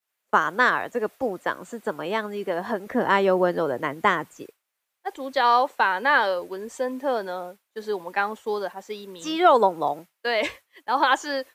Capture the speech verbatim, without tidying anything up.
法纳尔这个部长是怎么样的一个很可爱又温柔的男大姐。那主角法纳尔文森特呢，就是我们刚刚说的，他是一名肌肉龙龙，对，然后他是